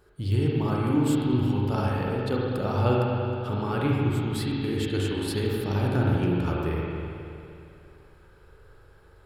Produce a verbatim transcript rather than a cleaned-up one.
یہ مایوس کن ہوتا ہے جب گاہک ہماری خصوصی پیشکشوں سے فائدہ نہیں اٹھاتے۔